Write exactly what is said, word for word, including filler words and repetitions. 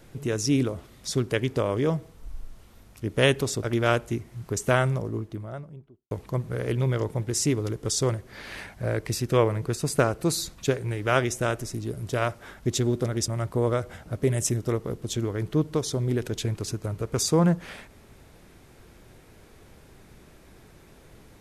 di asilo sul territorio. Ripeto, sono arrivati quest'anno o l'ultimo anno, in tutto, è il numero complessivo delle persone eh, che si trovano in questo status, cioè nei vari stati si è già ricevuto una risposta, non ancora appena iniziata la procedura. In tutto sono milletrecentosettanta persone.